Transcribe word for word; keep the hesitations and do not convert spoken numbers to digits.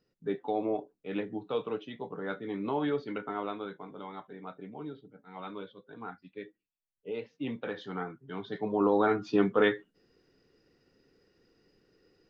de cómo él les gusta a otro chico, pero ya tienen novio, siempre están hablando de cuándo le van a pedir matrimonio, siempre están hablando de esos temas, así que es impresionante. Yo no sé cómo logran siempre